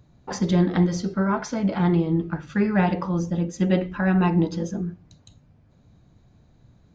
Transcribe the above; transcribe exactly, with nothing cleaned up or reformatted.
Oxygen and the superoxide anion are free radicals that exhibit paramagnetism.